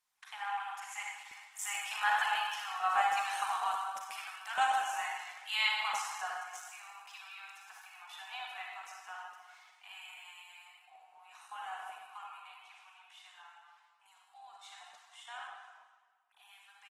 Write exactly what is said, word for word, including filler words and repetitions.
מבחינה אומנותית זה כמעט תמיד, כאילו עבדתי בחברות כאילו גדולות, אז יהיה קונסולטנט, כאילו יהיו את התפקידים השונים, וקונסולטנט הוא יכול להביא כל מיני כיוונים של הנראות, של התחושה,